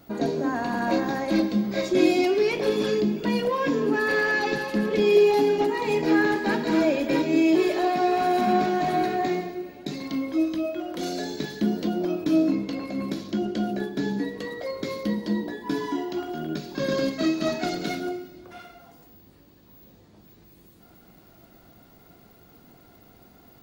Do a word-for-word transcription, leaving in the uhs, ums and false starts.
จะตายชีวิตไม่วุ่นวายเรียนไว้พาตักให้ดีเอ่ย